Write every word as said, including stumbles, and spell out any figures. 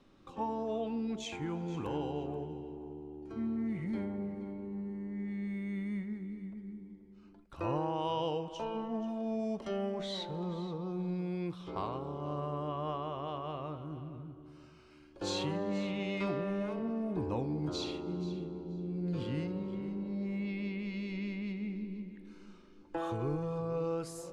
康琼楼玉宇，高处不胜寒。起舞弄清影，何似